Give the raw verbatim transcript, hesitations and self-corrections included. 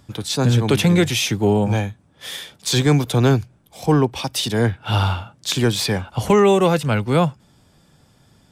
또 친한 직원 또 챙겨주시고. 네. 지금부터는 홀로 파티를 아. 즐겨주세요. 아, 홀로로 하지 말고요.